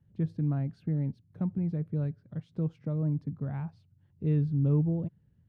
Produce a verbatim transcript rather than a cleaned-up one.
just in my experience, companies I feel like are still struggling to grasp is mobile.